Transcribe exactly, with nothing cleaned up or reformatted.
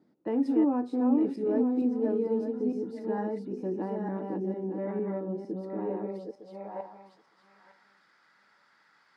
Thanks for watching. If you like these videos, please subscribe because I have not been doing very well with subscribers.